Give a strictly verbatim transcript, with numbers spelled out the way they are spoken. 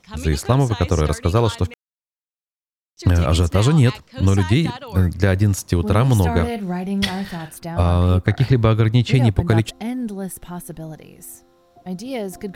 из Исламова, которая рассказала, что ажиотажа нет, но людей для одиннадцати утра много. А каких-либо ограничений по количеству...